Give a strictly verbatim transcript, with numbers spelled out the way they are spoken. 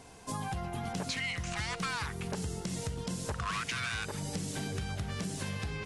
Team, fall back! Roger that.